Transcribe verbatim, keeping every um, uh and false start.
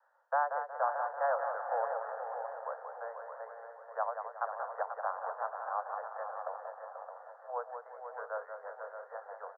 大家也知道应该有学过六十国文，所以可以了解他们的表达或他们想要呈现的东西。我我觉得语言的一件很有